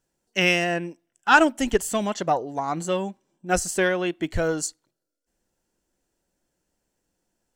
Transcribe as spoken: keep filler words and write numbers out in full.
And I don't think it's so much about Lonzo necessarily, because